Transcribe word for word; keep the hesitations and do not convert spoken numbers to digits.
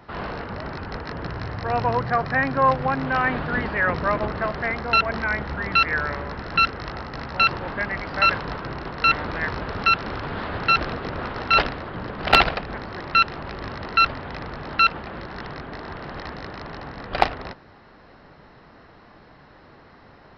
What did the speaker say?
Bravo Hotel Tango one nine three zero. Bravo Hotel Tango one nine three zero. Multiple ten eighty-seven. Down there.